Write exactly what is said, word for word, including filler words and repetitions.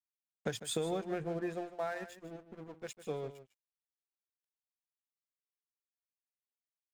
as pessoas, mas valorizam mais o lucro do que as pessoas.